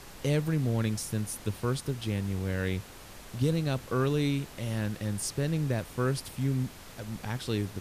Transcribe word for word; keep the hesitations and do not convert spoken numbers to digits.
every morning since the first of January, getting up early and, and spending that first few, actually the